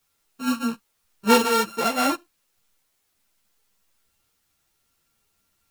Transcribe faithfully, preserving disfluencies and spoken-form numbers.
Uhum. Delícia, né?